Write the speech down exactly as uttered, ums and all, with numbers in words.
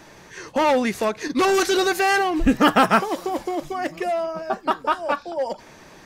Holy fuck! No, it's another Phantom! Oh my god! No.